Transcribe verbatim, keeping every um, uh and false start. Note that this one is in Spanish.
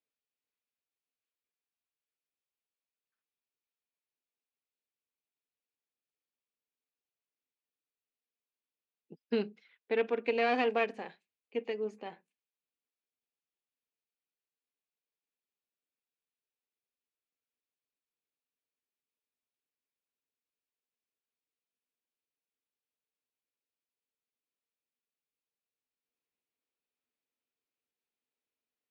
Mm, ¿pero por qué le vas al Barça? ¿Qué te gusta?